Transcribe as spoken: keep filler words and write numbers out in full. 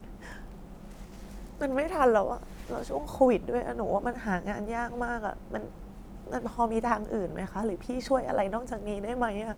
มันไม่ทันแล้วอะเราช่วงโควิดด้วยหนูว่ามันหางานยากมากอะมันมันพอมีทางอื่นไหมคะหรือพี่ช่วยอะไรนอกจากนี้ได้ไหมอะ